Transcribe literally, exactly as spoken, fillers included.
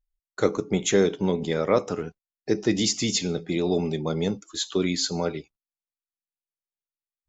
Как отмечают многие ораторы, это действительно переломный момент в истории Сомали.